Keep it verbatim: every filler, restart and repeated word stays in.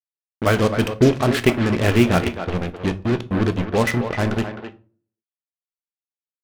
Weil dort mit hoch ansteckenden Erregern experimentiert wird, wurde die Forschungseinrichtung